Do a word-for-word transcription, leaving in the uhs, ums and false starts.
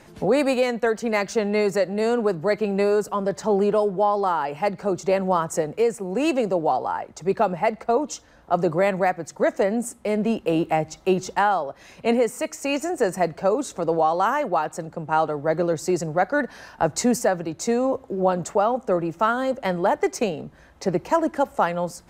We begin thirteen Action News at noon with breaking news on the Toledo Walleye. Head coach Dan Watson is leaving the Walleye to become head coach of the Grand Rapids Griffins in the A H L. In his six seasons as head coach for the Walleye, Watson compiled a regular season record of two seventy-two, one twelve, thirty-five and led the team to the Kelly Cup Finals